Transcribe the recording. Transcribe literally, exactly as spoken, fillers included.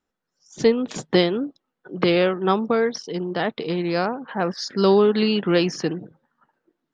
Since then, their numbers in that area have slowly risen.